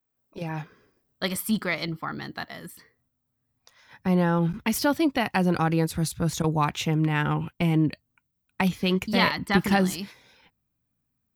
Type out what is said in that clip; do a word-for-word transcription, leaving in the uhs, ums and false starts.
Yeah. Like a secret informant, that is. I know. I still think that as an audience, we're supposed to watch him now. And I think that yeah, definitely. because